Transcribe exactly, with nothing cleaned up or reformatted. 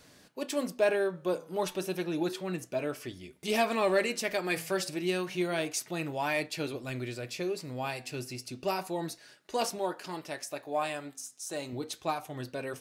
Which one's better, but more specifically, which one is better for you? If you haven't already, check out my first video. Here I explain why I chose what languages I chose and why I chose these two platforms, plus more context like why I'm saying which platform is better